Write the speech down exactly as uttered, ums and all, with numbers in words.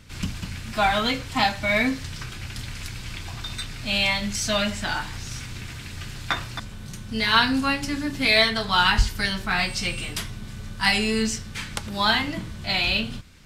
garlic pepper, and soy sauce. Now I'm going to prepare the wash for the fried chicken. I use one egg,